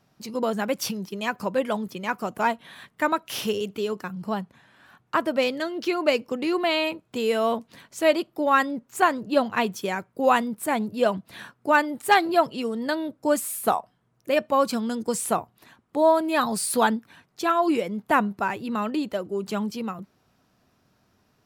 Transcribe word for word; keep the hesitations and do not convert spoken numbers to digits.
即句无啥要穿一领裤，要弄一领裤，都爱感觉揢着共款。啊，著袂软 Q 袂骨溜咩？对，所以你关赞用爱食关赞用，关赞用有软骨素，你要补充软骨素、玻尿酸、胶原蛋白，伊嘛有利得牛浆，即嘛